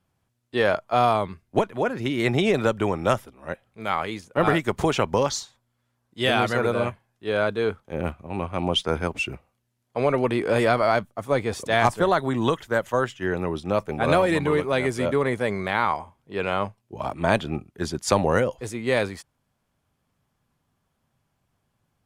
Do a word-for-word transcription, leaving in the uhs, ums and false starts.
Yeah. Um, what What did he – and he ended up doing nothing, right? No, he's – Remember I, he could push a bus? Yeah, I remember that. that. Yeah, I do. Yeah, I don't know how much that helps you. I wonder what he. I, I, I feel like his stats. I feel are, like we looked that first year and there was nothing. I know I he didn't do it. Like, is he that. doing anything now? You know. Well, I imagine. Is it somewhere else? Is he? Yeah. Is he?